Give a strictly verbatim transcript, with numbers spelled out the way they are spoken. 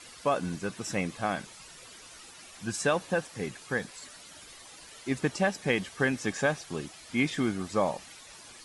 buttons at the same time. The self-test page prints. If the test page prints successfully, the issue is resolved.